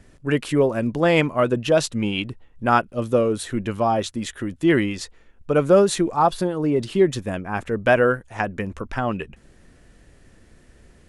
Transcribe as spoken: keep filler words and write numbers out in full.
Ridicule and blame are the just meed, not of those who devised these crude theories, but of those who obstinately adhered to them after better had been propounded.